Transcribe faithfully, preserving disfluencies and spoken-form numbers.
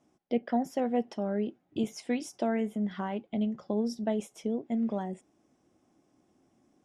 The conservatory is three stories in height and enclosed by steel and glass.